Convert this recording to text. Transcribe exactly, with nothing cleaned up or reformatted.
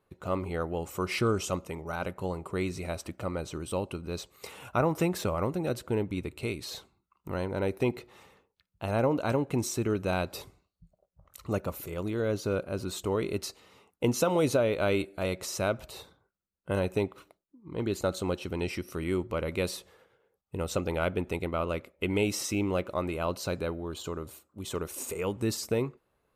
to come here. Well, for sure, something radical and crazy has to come as a result of this. I don't think so. I don't think that's going to be the case, right? And I think, and I don't, I don't consider that like a failure as a as a story. It's in some ways I, I I accept, and I think maybe it's not so much of an issue for you, but I guess, you know, something I've been thinking about, like, it may seem like on the outside that we're sort of, we sort of failed this thing,